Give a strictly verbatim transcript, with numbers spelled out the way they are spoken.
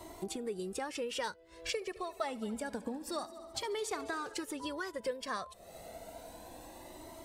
年轻的银蛟身上，甚至破坏银蛟的工作。却没想到这次意外的争吵